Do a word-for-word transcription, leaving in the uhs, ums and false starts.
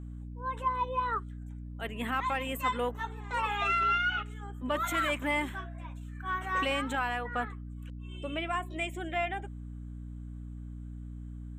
और यहाँ पर ये सब लोग बच्चे देख रहे हैं, प्लेन जा रहा है ऊपर। तो मेरी बात नहीं सुन रहे हो ना तो